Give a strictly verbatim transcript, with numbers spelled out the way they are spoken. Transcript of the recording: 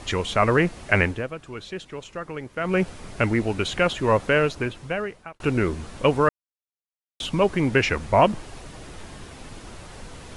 your salary and endeavor to assist your struggling family, and we will discuss your affairs this very afternoon over a smoking bishop, Bob.